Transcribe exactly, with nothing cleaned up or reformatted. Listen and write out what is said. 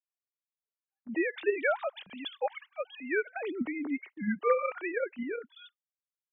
Der Kläger hat, wie es oft passiert, ein wenig überreagiert.